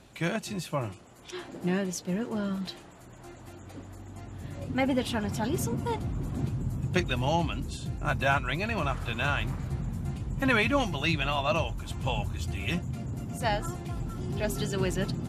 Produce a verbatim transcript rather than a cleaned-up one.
Curtains for him? No, the spirit world. Maybe they're trying to tell you something? Pick the moments. I daren't ring anyone after nine. Anyway, you don't believe in all that hocus pocus, do you? Says, dressed as a wizard.